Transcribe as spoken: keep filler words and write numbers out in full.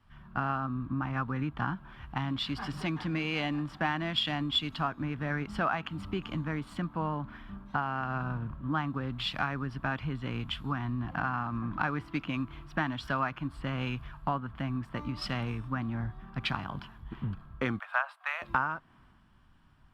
um, my abuelita, and she used to sing to me in Spanish, and she taught me very, so I can speak in very simple uh, language. I was about his age when um, I was speaking Spanish, so I can say all the things that you say when you're a child. Empezaste a